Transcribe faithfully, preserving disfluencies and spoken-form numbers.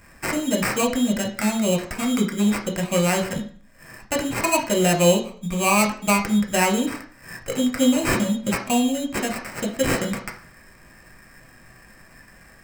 then sloping at an angle of ten degrees with the horizon. But in some of the level, broad bottomed valleys, the inclination is only just sufficient